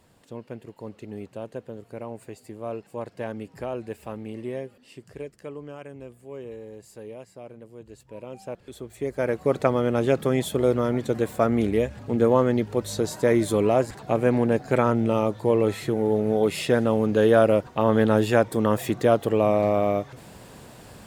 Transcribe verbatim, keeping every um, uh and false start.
mult pentru continuitate, pentru că era un festival foarte amical, de familie și cred că lumea are nevoie să iasă, are nevoie de speranță. Sub fiecare cort am amenajat o insulă numită de familie, unde oamenii pot să stea izolați. Avem un ecran acolo și o, o scenă unde iară am amenajat un amfiteatru la